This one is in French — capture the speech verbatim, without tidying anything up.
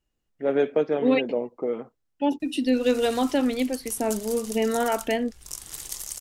Je l'avais pas terminé, Ouais, donc... euh, je pense que tu devrais vraiment terminer parce que ça vaut vraiment la peine.